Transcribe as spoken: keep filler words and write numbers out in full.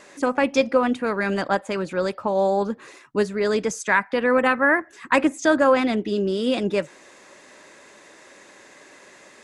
So if I did go into a room that, let's say, was really cold, was really distracted or whatever, I could still go in and be me and give